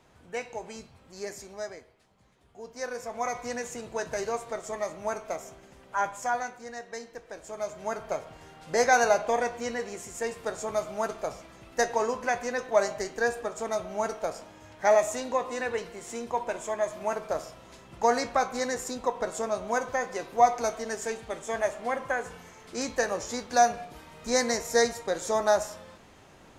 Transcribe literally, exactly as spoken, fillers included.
de COVID diecinueve. Gutiérrez Zamora tiene cincuenta y dos personas muertas. Atzalan tiene veinte personas muertas. Vega de la Torre tiene dieciséis personas muertas. Tecolutla tiene cuarenta y tres personas muertas. Jalacingo tiene veinticinco personas muertas. Colipa tiene cinco personas muertas. Yecuatla tiene seis personas muertas. Y Tenochtitlan tiene seis personas